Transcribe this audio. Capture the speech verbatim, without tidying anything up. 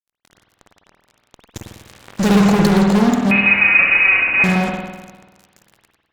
Далеко-далеко